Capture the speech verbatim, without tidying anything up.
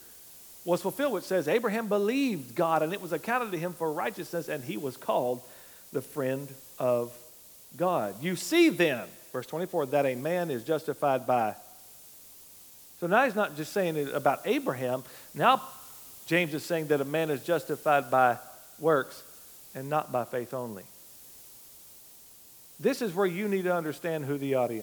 was fulfilled, which says, Abraham believed God, and it was accounted to him for righteousness, and he was called the friend of God. You see then, verse twenty-four, that a man is justified by. So now he's not just saying it about Abraham. Now James is saying that a man is justified by works and not by faith only. This is where you need to understand who the audience is.